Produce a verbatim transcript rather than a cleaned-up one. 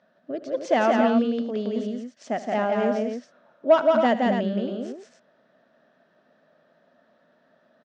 "Would you tell me, please," said Alice, "what that means?"